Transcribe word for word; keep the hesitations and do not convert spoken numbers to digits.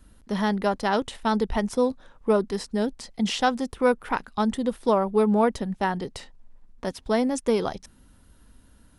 The hand got out, found a pencil, wrote this note, and shoved it through a crack onto the floor where Morton found it. That's plain as daylight.